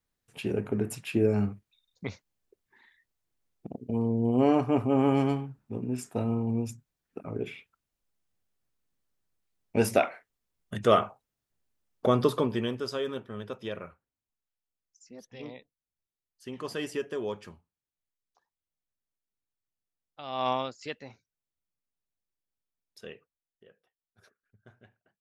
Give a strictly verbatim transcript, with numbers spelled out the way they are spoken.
Chida, ¿cuál está chida? Ah, ¿dónde está? ¿Dónde está? A ver. ¿Dónde está? Ahí te va. ¿Cuántos continentes hay en el planeta Tierra? Siete. ¿Cinco, seis, siete u ocho? Ah, siete. Sí, siete.